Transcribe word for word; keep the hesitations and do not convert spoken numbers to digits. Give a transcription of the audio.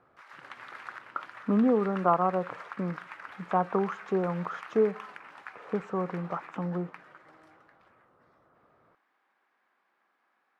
Миний өрөөнд ороорой гэхэд нь за дүүрчээ, өнгөрчээ гэхээс өөр юм бодсонгүй.